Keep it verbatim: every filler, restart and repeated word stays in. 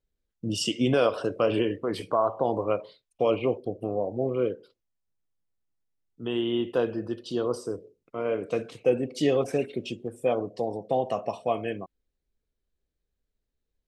D'ici une heure, c'est pas, j'ai, j'ai pas à attendre trois jours pour pouvoir manger. Mais t'as des, des petits recettes. Ouais, t'as, t'as des petits recettes que tu peux faire de temps en temps. T'as parfois même